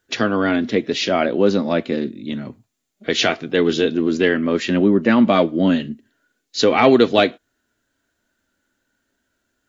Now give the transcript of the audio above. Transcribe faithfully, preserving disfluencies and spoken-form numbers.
turn around and take the shot. It wasn't like a, you know, a shot that there was a, that was there in motion, and we were down by one. So I would have liked